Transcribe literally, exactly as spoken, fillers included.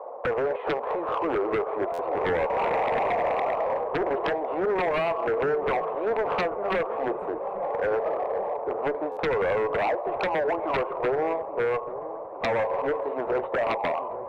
Prevention viel früher übervierzig geworden. Und ich kann jedem nur raten, wir werden auf jeden Fall über vierzig. Äh, das ist wirklich toll. Also dreißig kann man ruhig überspringen, äh, aber vierzig ist echt der Hammer.